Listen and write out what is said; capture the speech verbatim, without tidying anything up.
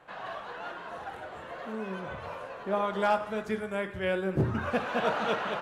Mm. Jag har glatt mig till den här kvällen.